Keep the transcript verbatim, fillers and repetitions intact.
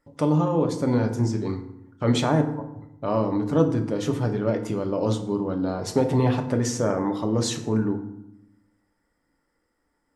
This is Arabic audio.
طلها واستنى تنزل امتى، فمش عارف. اه متردد اشوفها دلوقتي ولا اصبر، ولا سمعت ان هي حتى لسه مخلصش كله.